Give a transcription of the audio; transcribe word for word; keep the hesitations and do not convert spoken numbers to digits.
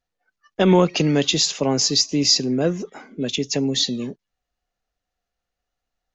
Am wakken mačči s tefransist i yesselmad, mačči d tamusni.